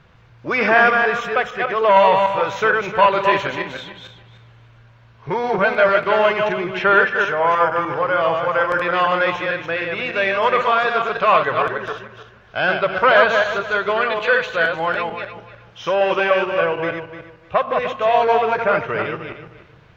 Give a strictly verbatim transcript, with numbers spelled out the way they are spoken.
We have the spectacle of uh, certain politicians who, when they are going to church or to whatever, whatever denomination it may be, they notify the photographers and the press that they're going to church that morning, so they'll, they'll be published all over the country